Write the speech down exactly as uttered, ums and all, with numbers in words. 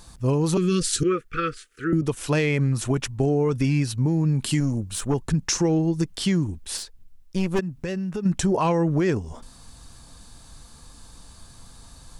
Those of us who have passed through the flames which bore these moon cubes will control the cubes, even bend them to our will.